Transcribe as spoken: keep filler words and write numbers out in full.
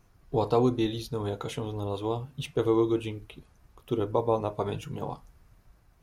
Łatały bieliznę, jaka się znalazła, i śpiewały godzinki, które baba na pamięć umiała.